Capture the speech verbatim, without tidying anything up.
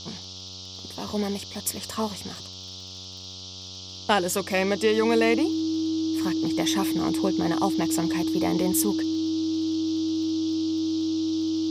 Und warum er mich plötzlich traurig macht. Alles okay mit dir, junge Lady? Fragt mich der Schaffner und holt meine Aufmerksamkeit wieder in den Zug.